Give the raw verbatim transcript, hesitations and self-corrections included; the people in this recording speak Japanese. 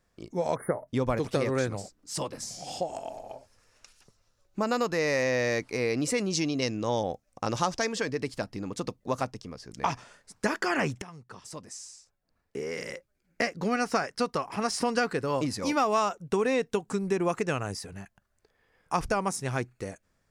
わ来た呼ばれて契約します。そうです。はあ。まあなので、えー、にせんにじゅうにねんのあのハーフタイムショーに出てきたっていうのもちょっと分かってきますよね。あ、だからいたんか。そうです。えー、えごめんなさい、ちょっと話飛んじゃうけど、いいですよ。今はドレーと組んでるわけではないですよね。アフターマスに入って